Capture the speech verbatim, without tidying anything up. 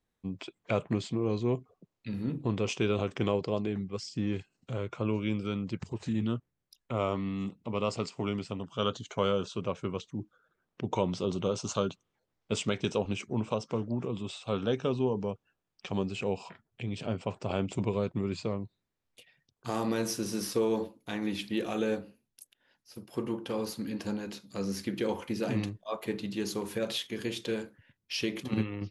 und Erdnüssen oder so. Mhm. Und da steht dann halt genau dran, eben, was die äh, Kalorien sind, die Proteine. Ähm, aber das halt das Problem ist dann noch relativ teuer ist, so dafür, was du bekommst. Also da ist es halt, es schmeckt jetzt auch nicht unfassbar gut, also es ist halt lecker so, aber kann man sich auch eigentlich einfach daheim zubereiten, würde ich sagen. Ah, meinst du, es ist so eigentlich wie alle so Produkte aus dem Internet? Also es gibt ja auch diese eine Mm, Marke, die dir so Fertiggerichte schickt mit mm,